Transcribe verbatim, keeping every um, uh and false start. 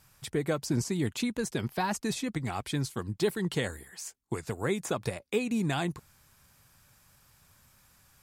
pickups and see your cheapest and fastest shipping options from different carriers with rates up to eighty-nine percent.